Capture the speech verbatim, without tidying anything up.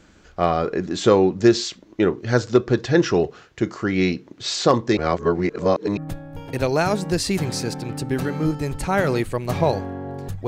Uh, so this, you know, has the potential to create something. It allows the seating system to be removed entirely from the hull,